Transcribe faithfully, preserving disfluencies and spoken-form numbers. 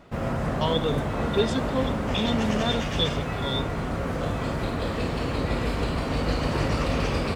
all the physical and the metaphysical